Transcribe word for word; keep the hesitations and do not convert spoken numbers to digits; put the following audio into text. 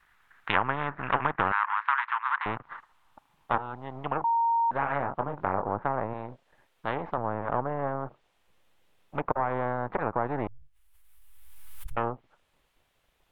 Thì ông ấy ông ấy tưởng là ủa sao lại chồng nó thế. Ờ nhưng, nhưng mà lúc ra à, ông ấy bảo là ủa sao lại đấy, xong rồi ông ấy mới coi chắc là coi cái gì. Ừ.